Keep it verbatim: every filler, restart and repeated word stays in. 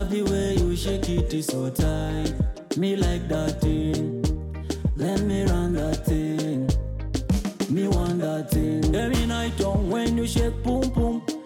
The way you shake it is so tight. Me like that thing. Let me run that thing. Me want that thing. Every night on when you shake boom boom.